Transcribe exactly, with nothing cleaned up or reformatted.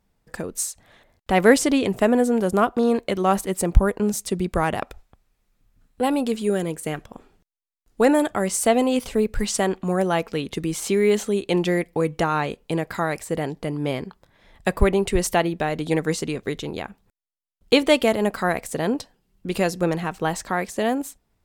coats. Diversity in feminism does not mean it lost its importance to be brought up. Let me give you an example. Women are seventy-three percent more likely to be seriously injured or die in a car accident than men, according to a study by the University of Virginia. If they get in a car accident, because women have less car accidents,